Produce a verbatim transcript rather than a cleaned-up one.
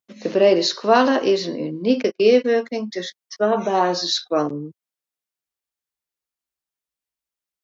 De Brede Skoalle is in unike gearwurking tusken twa basisskoallen.